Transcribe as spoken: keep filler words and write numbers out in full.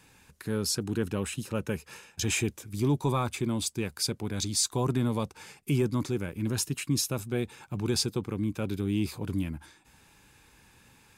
jak se bude v dalších letech řešit výluková činnost, jak se podaří skoordinovat i jednotlivé investiční stavby a bude se to promítat do jejich odměn.